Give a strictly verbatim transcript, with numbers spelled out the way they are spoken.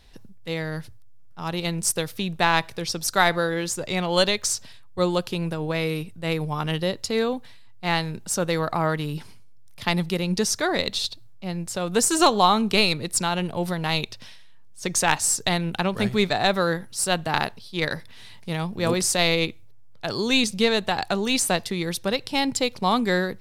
their audience, their feedback, their subscribers, the analytics were looking the way they wanted it to. And so they were already kind of getting discouraged. And so this is a long game. It's not an overnight success. And I don't right. think we've ever said that here. You know, we nope. always say at least give it that, at least that two years, but it can take longer